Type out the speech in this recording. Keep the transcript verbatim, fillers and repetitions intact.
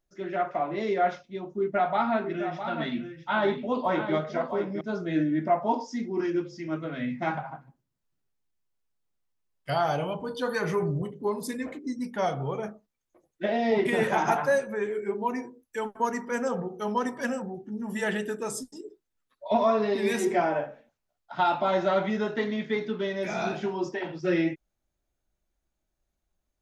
que eu já falei, eu acho que eu fui para Barra Grande Barra também. Grande ah, também. E Porto... Olha, ah, pior que já foi muitas vezes. E para Porto Seguro ainda por cima também. Caramba, pô, tu já viajou muito, pô, eu não sei nem o que te indicar agora. Eita. Porque até eu, eu, moro em, eu moro em Pernambuco, eu moro em Pernambuco, não viajei tanto assim. Olha aí, esse... cara. Rapaz, a vida tem me feito bem nesses cara... últimos tempos aí.